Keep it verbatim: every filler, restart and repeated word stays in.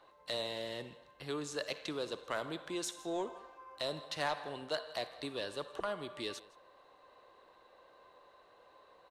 and here is the active as a primary P S four, and tap on the active as a primary P S four.